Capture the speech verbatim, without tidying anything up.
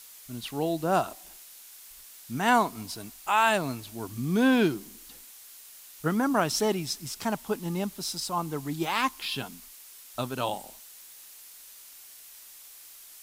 when it's rolled up. Mountains and islands were moved. Remember, I said he's, he's kind of putting an emphasis on the reaction of it all.